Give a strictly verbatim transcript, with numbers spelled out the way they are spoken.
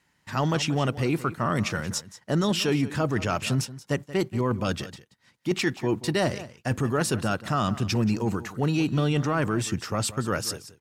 how much you want to pay for car insurance, and they'll show you coverage options that fit your budget. Get your quote today at Progressive dot com to join the over twenty-eight million drivers who trust Progressive.